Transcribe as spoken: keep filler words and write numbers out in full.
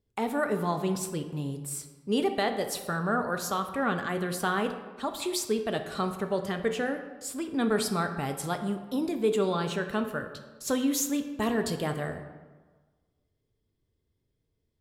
Ever-evolving sleep needs. Need a bed that's firmer or softer on either side? Helps you sleep at a comfortable temperature? Sleep Number smart beds let you individualize your comfort, so you sleep better together.